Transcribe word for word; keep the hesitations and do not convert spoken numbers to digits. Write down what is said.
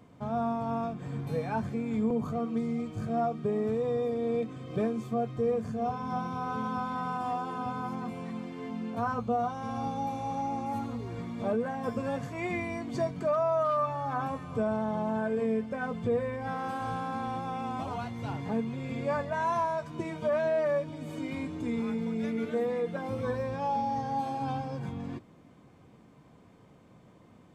והחיוך המתחבא בין שפתיך, אבא, על הדרכים שכה אהבת לטפח. אני הלכתי וניסיתי לדבר